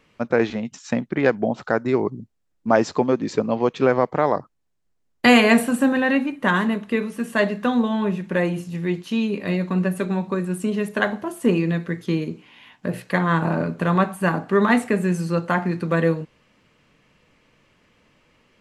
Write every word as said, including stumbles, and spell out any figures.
Quanta gente, sempre é bom ficar de olho. Mas, como eu disse, eu não vou te levar para lá. É, essas é melhor evitar, né? Porque você sai de tão longe para ir se divertir, aí acontece alguma coisa assim, já estraga o passeio, né? Porque vai ficar traumatizado. Por mais que às vezes o ataque de tubarão